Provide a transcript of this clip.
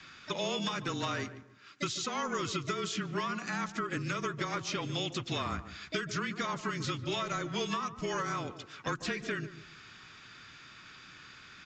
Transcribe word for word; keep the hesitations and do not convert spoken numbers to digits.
all my delight. The sorrows of those who run after another god shall multiply. Their drink offerings of blood I will not pour out, or take their...